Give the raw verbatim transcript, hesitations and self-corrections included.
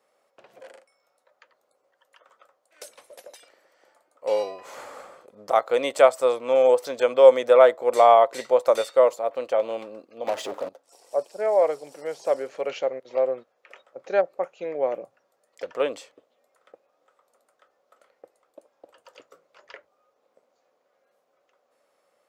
Oh, dacă nici astăzi nu strângem două mii de like-uri la clipul ăsta de Scouts, atunci nu, nu mai știu când. A treia oară când primești sabie fără șarmez la rând. A treia fucking oară. Te plângi?